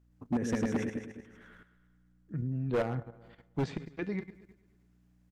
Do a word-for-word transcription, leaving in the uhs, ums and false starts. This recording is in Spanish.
decente. Ya, pues fíjate que